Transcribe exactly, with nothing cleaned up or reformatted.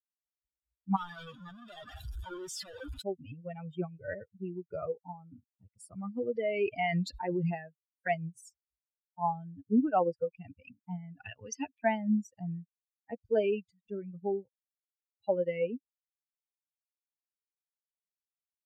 my mom and dad always told, told me when I was younger, we would go on like a summer holiday and I would have friends on, we would always go camping and I always had friends and I played during the whole holiday.